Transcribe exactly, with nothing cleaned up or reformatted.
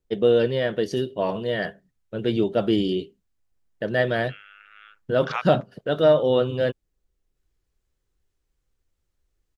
ไอ้เบอร์เนี่ยไปซื้อของเนี่ยมันไปอยู่กระบี่จำได้ไหมอืมแล้วก็ ครับ แล้วก็โอนเงิน